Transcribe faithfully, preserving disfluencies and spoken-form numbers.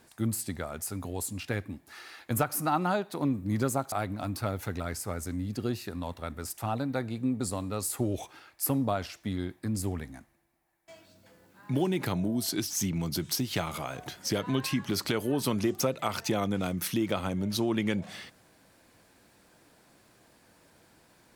günstiger als in großen Städten. In Sachsen-Anhalt und Niedersachsen Eigenanteil vergleichsweise niedrig, in Nordrhein-Westfalen dagegen besonders hoch, zum Beispiel in Solingen. Monika Mus ist siebenundsiebzig Jahre alt. Sie hat Multiple Sklerose und lebt seit acht Jahren in einem Pflegeheim in Solingen.